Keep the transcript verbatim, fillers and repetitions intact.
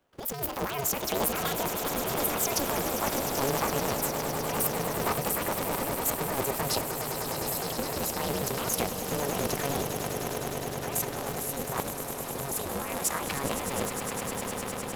This means that the wireless circuitry is not active. It is not searching for important data records. Press the button to cycle through the rules of the function. You want to display a image faster when you're ready to create. Press and hold the C button, and you will see the wireless icon.